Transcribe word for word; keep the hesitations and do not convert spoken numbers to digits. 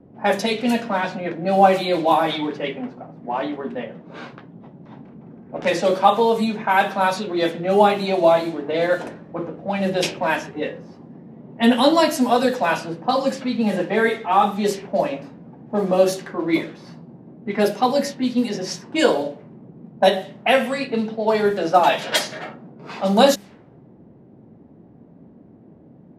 have taken a class and you have no idea why you were taking this class, why you were there? Okay, so a couple of you have had classes where you have no idea why you were there, what the point of this class is. And unlike some other classes, public speaking is a very obvious point for most careers, because public speaking is a skill that every employer desires. Unless